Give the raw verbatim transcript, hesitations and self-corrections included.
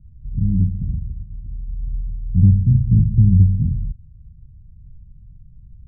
can be cut, but nothing can be cut.